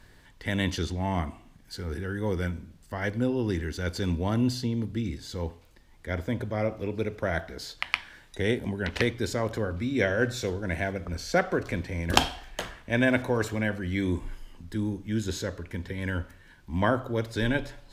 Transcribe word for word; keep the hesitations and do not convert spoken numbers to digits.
ten inches long. So there you go. Then five milliliters. That's in one seam of bees. So got to think about it. A little bit of practice. Okay, and we're going to take this out to our bee yard. So we're going to have it in a separate container. And then, of course, whenever you do use a separate container, mark what's in it